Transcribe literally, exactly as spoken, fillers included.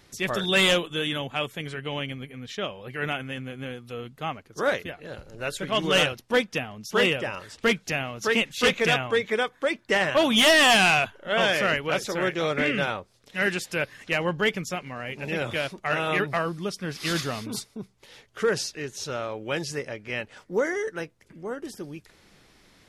You have part. to lay out the you know how things are going in the in the show, like or not in the in the, the, the comic. It's right. Like, yeah, yeah. That's They're what called layouts, breakdowns, breakdowns, breakdowns. Break, can't break it down. up, break it up, break down. Oh yeah. Right. Oh, sorry. What, That's what sorry. we're doing right now. Or just uh, yeah, we're breaking something, all right. I yeah. think uh, our um, ear, our listeners' eardrums. Chris, it's uh, Wednesday again. Where like where does the week